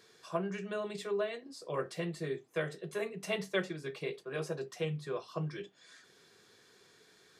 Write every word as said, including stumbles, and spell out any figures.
one hundred millimeter lens, or ten to thirty. I think ten to thirty was their kit, but they also had a ten to one hundred.